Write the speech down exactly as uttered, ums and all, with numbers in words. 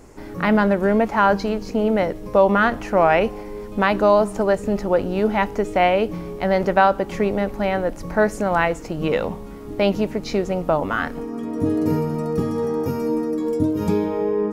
I'm on the rheumatology team at Beaumont Troy. My goal is to listen to what you have to say and then develop a treatment plan that's personalized to you. Thank you for choosing Beaumont.